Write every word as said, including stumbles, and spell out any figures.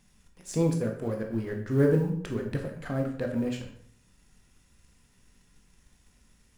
It seems, therefore, that we are driven to a different kind of definition.